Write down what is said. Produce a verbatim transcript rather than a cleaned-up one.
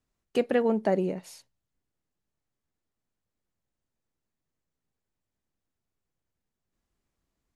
¿Qué preguntarías?